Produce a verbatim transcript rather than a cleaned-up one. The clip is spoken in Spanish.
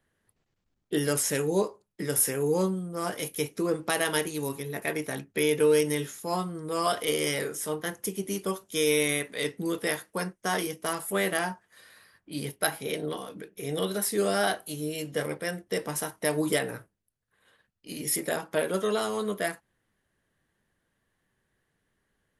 Lo, segu- lo segundo es que estuve en Paramaribo, que es la capital, pero en el fondo eh, son tan chiquititos que eh, tú no te das cuenta y estás afuera y estás en, o- en otra ciudad y de repente pasaste a Guyana. Y si te vas para el otro lado no te das